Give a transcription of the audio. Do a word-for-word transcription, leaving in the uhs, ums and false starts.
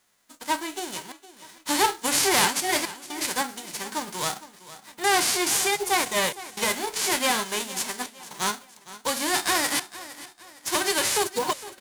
不太会运营。好像不是啊，现在这运营手段比以前更多。那是现在的人质量没以前的好吗？我觉得，嗯，从这个数据。